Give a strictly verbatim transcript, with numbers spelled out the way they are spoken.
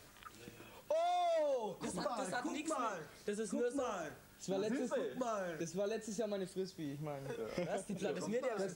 Oh! Das guck hat, das mal, hat nichts mal. Das ist guck nur so. Mal. Das war, letztes, guck mal. Das war letztes Jahr meine Frisbee, ich meine. Was? Die Platte ist mir der.